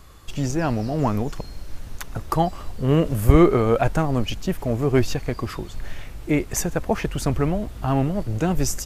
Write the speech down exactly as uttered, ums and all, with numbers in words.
Utiliser à un moment ou un autre quand on veut euh, atteindre un objectif, quand on veut réussir quelque chose. Et cette approche est tout simplement à un moment d'investir